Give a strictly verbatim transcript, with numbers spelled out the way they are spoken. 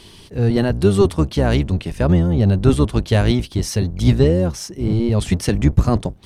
Il euh, y en a deux autres qui arrivent, donc qui est fermée, hein. Il y en a deux autres qui arrivent, qui est celle d'hiver et ensuite celle du printemps.